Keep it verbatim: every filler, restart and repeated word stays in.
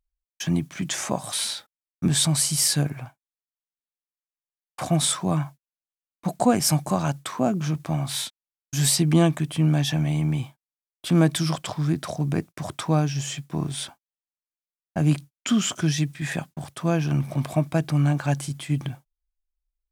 Je n'ai plus de force, me sens si seule. François, pourquoi est-ce encore à toi que je pense ? Je sais bien que tu ne m'as jamais aimée. Tu m'as toujours trouvée trop bête pour toi, je suppose. Avec tout ce que j'ai pu faire pour toi, je ne comprends pas ton ingratitude.